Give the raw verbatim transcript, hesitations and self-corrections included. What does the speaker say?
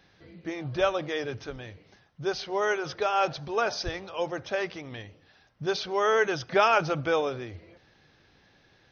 being delegated to me. This word is God's blessing overtaking me. This word is God's ability.